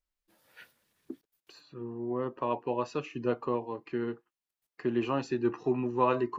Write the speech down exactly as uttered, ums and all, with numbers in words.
Ouais, par rapport à ça, je suis d'accord euh, que, que les gens essaient de promouvoir l'éco